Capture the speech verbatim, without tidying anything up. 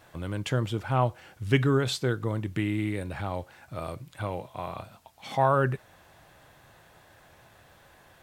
on them in terms of how vigorous they're going to be and how uh, how uh, hard